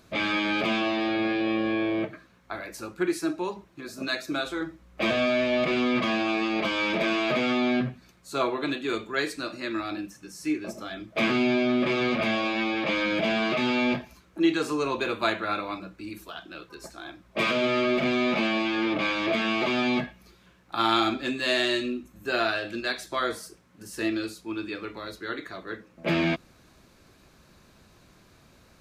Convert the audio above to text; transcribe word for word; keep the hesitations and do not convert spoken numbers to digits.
Alright, so pretty simple. Here's the next measure. So we're going to do a grace note hammer-on into the C this time. And he does a little bit of vibrato on the B flat note this time. Um, and then the, the next bar is the same as one of the other bars we already covered.